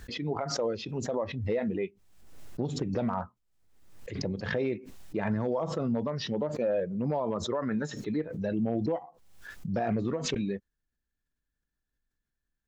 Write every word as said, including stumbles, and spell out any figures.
عشرين وخمسة وعشرين وسبعة وعشرين هيعمل ايه وسط الجامعه؟ انت متخيل؟ يعني هو اصلا الموضوع مش موضوع في ان هو مزروع من الناس الكبيره، ده الموضوع بقى مزروع في